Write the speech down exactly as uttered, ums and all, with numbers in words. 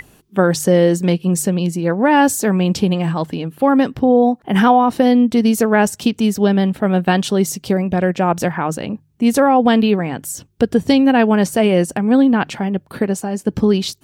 versus making some easy arrests or maintaining a healthy informant pool? And how often do these arrests keep these women from eventually securing better jobs or housing? These are all Wendy rants. But the thing that I want to say is I'm really not trying to criticize the police